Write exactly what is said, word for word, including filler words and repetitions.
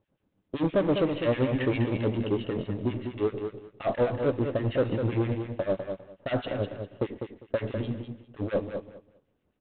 Information sharing, training, and education in this field are also essential ingredients uh, such as, frankly, the work.